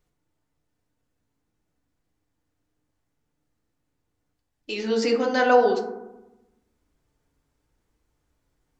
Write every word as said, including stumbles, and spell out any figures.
Y sus hijos no lo buscan.